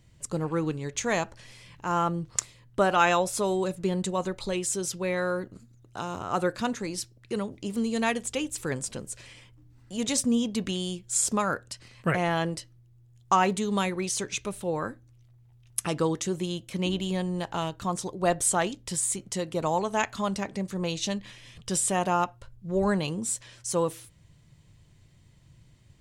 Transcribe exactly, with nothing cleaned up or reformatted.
it's going to ruin your trip. Um, but I also have been to other places where uh, other countries, you know, even the United States, for instance, you just need to be smart. Right. And I do my research before. I go to the Canadian uh, consulate website to see, to get all of that contact information, to set up warnings. So if